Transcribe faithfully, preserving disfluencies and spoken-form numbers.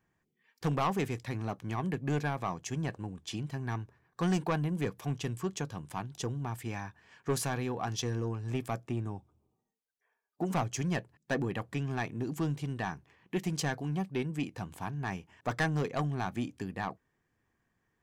Thông báo về việc thành lập nhóm được đưa ra vào Chủ nhật mùng chín tháng năm, có liên quan đến việc phong chân phước cho thẩm phán chống mafia Rosario Angelo Livatino. Cũng vào Chủ nhật, tại buổi đọc kinh lạy Nữ Vương Thiên Đàng, Đức Thánh Cha cũng nhắc đến vị thẩm phán này và ca ngợi ông là vị tử đạo.